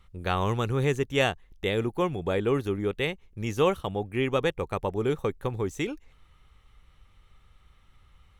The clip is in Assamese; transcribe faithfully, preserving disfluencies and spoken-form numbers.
গাঁৱৰ মানুহে যেতিয়া তেওঁলোকৰ মোবাইলৰ জৰিয়তে নিজৰ সামগ্ৰীৰ বাবে টকা পাবলৈ সক্ষম হৈছিল